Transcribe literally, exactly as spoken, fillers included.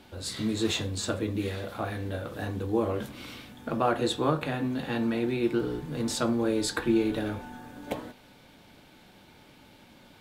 as the musicians of India and, uh, and the world about his work, and, and maybe it'll in some ways create a